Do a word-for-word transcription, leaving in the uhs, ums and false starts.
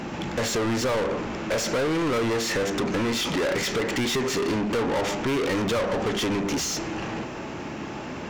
As a result, aspiring lawyers have to manage their expectations in terms of pay and job opportunities.